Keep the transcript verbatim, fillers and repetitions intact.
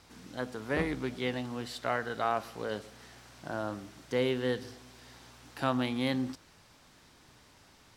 At the very beginning, we started off with um, David coming in